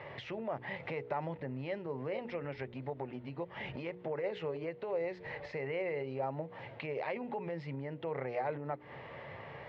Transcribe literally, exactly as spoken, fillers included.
suma que estamos teniendo dentro de nuestro equipo político, y es por eso, y esto es, se debe, digamos, que hay un convencimiento real, una